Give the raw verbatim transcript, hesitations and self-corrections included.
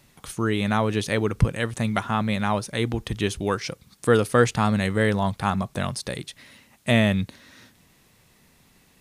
free, and I was just able to put everything behind me, and I was able to just worship for the first time in a very long time up there on stage. And